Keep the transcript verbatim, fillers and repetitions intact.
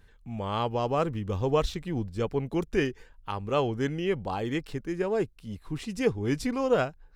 মা-বাবার বিবাহবার্ষিকী উদযাপন করতে আমরা ওদের নিয়ে বাইরে খেতে যাওয়ায় কি খুশি যে হয়েছিল ওরা!